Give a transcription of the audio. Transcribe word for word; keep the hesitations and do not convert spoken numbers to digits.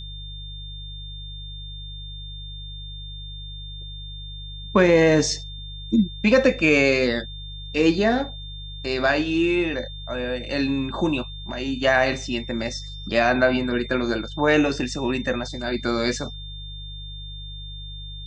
Pues fíjate que ella eh, va a ir eh, en junio, va a ir ya el siguiente mes. Ya anda viendo ahorita lo de los vuelos, el seguro internacional y todo eso.